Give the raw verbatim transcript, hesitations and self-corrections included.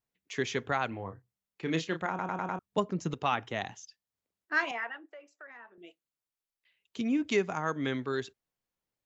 Trisha Proudmoore. Commissioner Proud, welcome to the podcast. Hi, Adam. Thanks for having me. Can you give our members